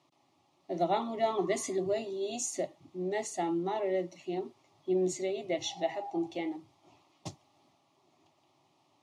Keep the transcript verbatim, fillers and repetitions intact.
Dɣa ula d aselway-is Mass Ɛemmar Rabḥi yemmeslay-d ɣef ccbaḥa n umkan-a.